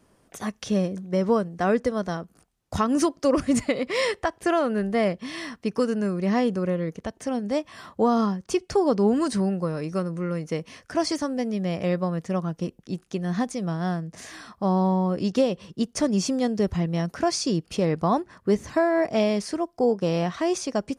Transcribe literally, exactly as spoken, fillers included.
딱히 매번 나올 때마다 광속도로 이제 딱 틀어놓는데, 믿고 듣는 우리 하이 노래를 이렇게 딱 틀었는데, 와, 팁토가 너무 좋은 거예요. 이거는 물론 이제 크러쉬 선배님의 앨범에 들어가 있기는 하지만, 어, 이게 이천이십 년도에 발매한 크러쉬 이피 앨범 With Her의 수록곡에 하이 씨가 피,